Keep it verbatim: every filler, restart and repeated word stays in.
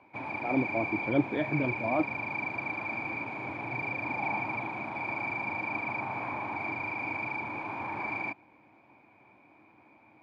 عالم القاعات شغال في احدى القاعات